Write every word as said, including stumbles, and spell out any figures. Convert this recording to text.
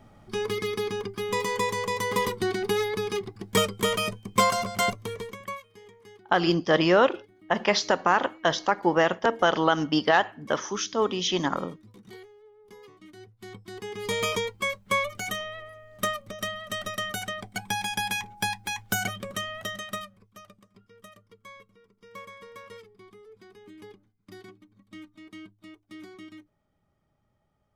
A l'interior, aquesta part està coberta per l'embigat de fusta original.